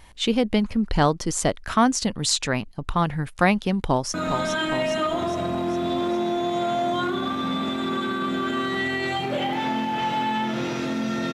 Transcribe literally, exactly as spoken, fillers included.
she had been compelled to set constant restraint upon her frank impulse. impulse, impulse, impulse, impulse.